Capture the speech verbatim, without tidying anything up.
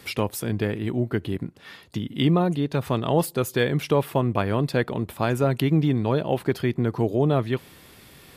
Impfstoffs in der E U gegeben. Die E M A geht davon aus, dass der Impfstoff von BioNTech und Pfizer gegen die neu aufgetretene Coronavirus